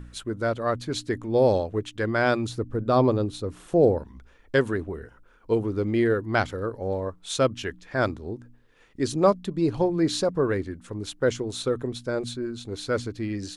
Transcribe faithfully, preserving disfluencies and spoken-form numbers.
with that artistic law which demands the predominance of form everywhere over the mere matter or subject handled, is not to be wholly separated from the special circumstances, necessities,